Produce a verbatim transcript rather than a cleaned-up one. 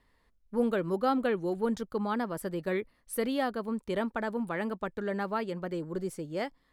உங்கள் முகாம்கள் ஒவ்வொன்றுக்குமான வசதிகள் சரியாகவும் திறம்படவும் வழங்கப்பட்டுள்ளனவா என்பதை உறுதிசெய்ய